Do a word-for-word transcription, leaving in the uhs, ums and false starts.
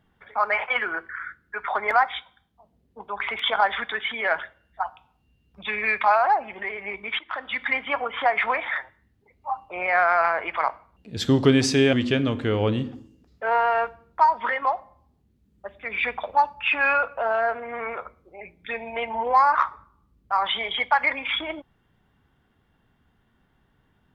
en effet le, le premier match. Donc c'est ce qui rajoute aussi euh, de, enfin, voilà, les, les, les filles prennent du plaisir aussi à jouer et, euh, et voilà. Est-ce que vous connaissez un week-end donc euh, Ronnie? euh, Pas vraiment, parce que je crois que euh, de mémoire, alors j'ai, j'ai pas vérifié.